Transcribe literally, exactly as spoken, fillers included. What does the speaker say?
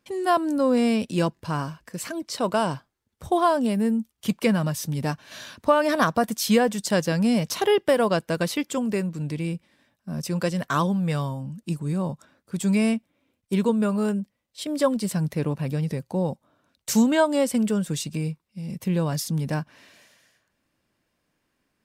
흰남노의 여파, 그 상처가 포항에는 깊게 남았습니다. 포항의 한 아파트 지하 주차장에 차를 빼러 갔다가 실종된 분들이 지금까지는 아홉 명이고요. 그중에 일곱 명은 심정지 상태로 발견이 됐고 두 명의 생존 소식이 들려왔습니다.